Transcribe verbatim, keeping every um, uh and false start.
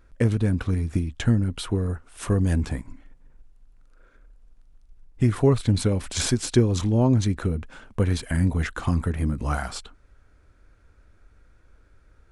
Evidently the turnips were fermenting. He forced himself to sit still as long as he could, but his anguish conquered him at last.